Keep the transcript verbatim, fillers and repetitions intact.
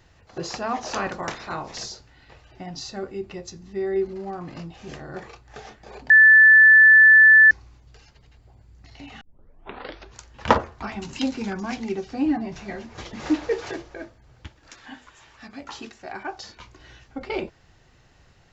the south side of our house, and so it gets very warm in here. I am thinking I might need a fan in here. I might keep that. Okay.